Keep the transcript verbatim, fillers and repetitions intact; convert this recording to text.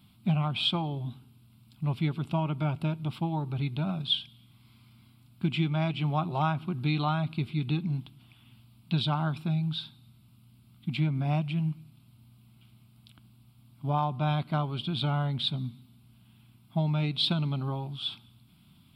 and our soul. I don't know if you ever thought about that before, but He does. Could you imagine what life would be like if you didn't desire things? Could you imagine? A while back, I was desiring some homemade cinnamon rolls.